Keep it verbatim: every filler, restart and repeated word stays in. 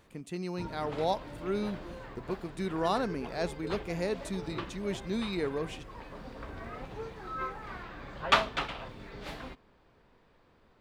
Continuing our walk through the book of Deuteronomy as we look ahead to the Jewish New Year, Rosh Hashanah.